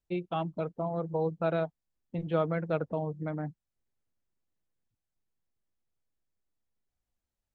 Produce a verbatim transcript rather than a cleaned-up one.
ही काम करता हूँ और बहुत सारा इंजॉयमेंट करता हूँ उसमें मैं।